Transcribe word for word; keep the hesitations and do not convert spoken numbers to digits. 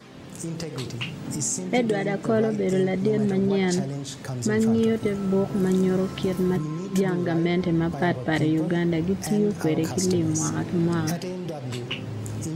Edward Akolo bedo ladien manyien mang'iyo textbook manyoro kit ma jangamente mapat par Uganda gitiyo kwede kilim mwaka ki mwaka.